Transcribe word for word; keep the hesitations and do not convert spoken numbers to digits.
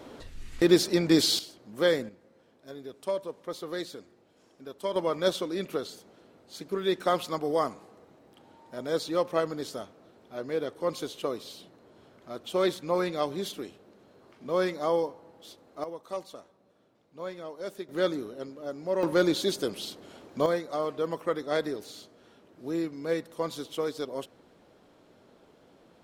It is in this vein and in the thought of preservation, in the thought of our national interest, security comes number one. And as your Prime Minister, I made a conscious choice, a choice knowing our history, knowing our, our culture, knowing our ethic value and, and moral value systems, knowing our democratic ideals. We made conscious choice that